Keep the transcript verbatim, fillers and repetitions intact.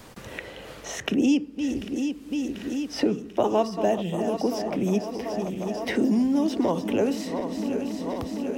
Skvip, suppa var bare hos skvip, tunn og smakløs.